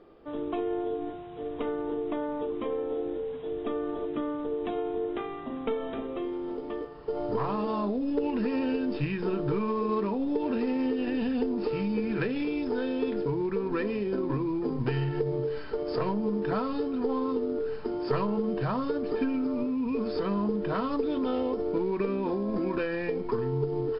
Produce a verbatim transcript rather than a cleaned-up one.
My old hen, she's a good old hen. She lays eggs for the railroad men. Sometimes one, sometimes two, sometimes enough for the old and crew.